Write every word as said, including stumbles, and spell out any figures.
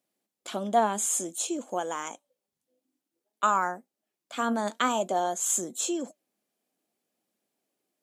疼得死去活来。二，他们爱得死去活来。